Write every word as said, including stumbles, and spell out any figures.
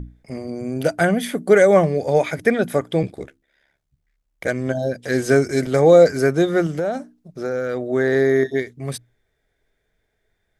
مم، لا انا مش في الكوري قوي. هو هو حاجتين اللي اتفرجتهم كوري. كان ذا- اللي هو ذا ديفل ده، ذا- و